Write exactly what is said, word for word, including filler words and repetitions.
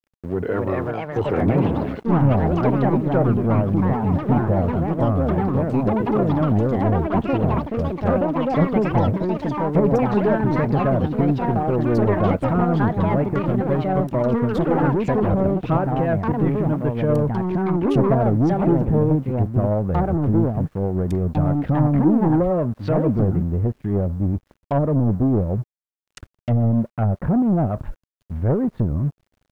would ever, would ever, ever put their name on it. Well, I started driving back in two thousand five. Hey, don't forget to check us out at cruise control radio dot com. You can like us on Facebook, follow us on Twitter, check out the podcast edition of the show. Check out our YouTube page. It's all there at cruise control radio dot com. We love celebrating the history of the automobile. And uh, coming up very soon,